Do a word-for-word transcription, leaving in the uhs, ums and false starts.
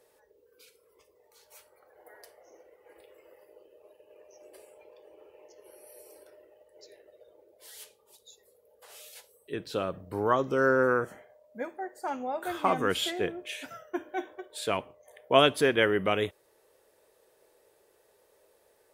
It's a Brother it works on woven cover stitch. So, well, that's it, everybody.